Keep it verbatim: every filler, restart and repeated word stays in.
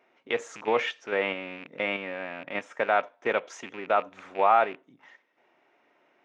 esse gosto em, em, em se calhar ter a possibilidade de voar e,